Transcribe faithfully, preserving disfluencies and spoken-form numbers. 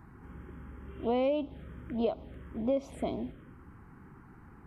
Wait, yep, this thing.